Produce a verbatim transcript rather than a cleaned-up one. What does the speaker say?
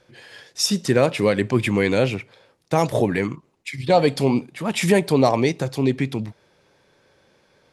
Si t'es là, tu vois, à l'époque du Moyen-Âge, t'as un problème. Tu viens avec ton, tu vois, tu viens avec ton armée, t'as ton épée, ton bouclier.